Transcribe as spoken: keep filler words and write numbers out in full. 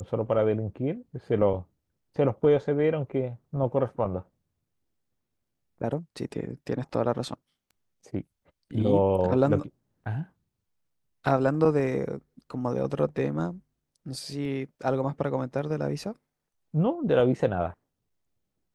solo para delinquir, se los, se los puede ceder aunque no corresponda. Claro, sí, tie- tienes toda la razón. Sí. Y Lo, lo hablando, que... Ajá. hablando de como de otro tema, no sé si algo más para comentar de la visa. No, de la visa nada.